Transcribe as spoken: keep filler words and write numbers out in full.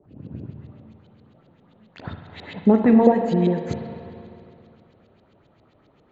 Ну ты молодец.